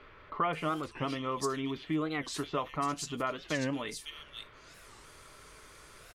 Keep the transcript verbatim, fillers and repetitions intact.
crush on was coming over and he was feeling extra self-conscious about his family.